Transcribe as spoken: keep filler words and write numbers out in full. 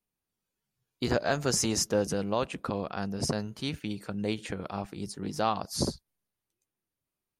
It emphasized the logical and scientific nature of its results.